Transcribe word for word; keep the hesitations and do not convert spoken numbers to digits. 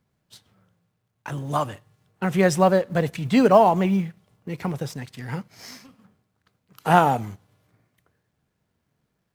I love it. I don't know if you guys love it, but if you do at all, maybe you may come with us next year, huh? Um,